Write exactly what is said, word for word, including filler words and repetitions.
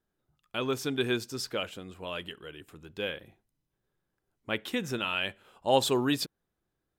I listen to his discussions while I get ready for the day. My kids and I also recently